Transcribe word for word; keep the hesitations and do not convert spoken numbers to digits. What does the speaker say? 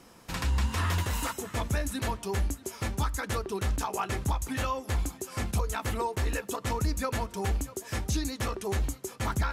Nakupa penzi moto paka joto litawale kwa pillow. Tonya flow vile mtoto livyo moto chini joto paka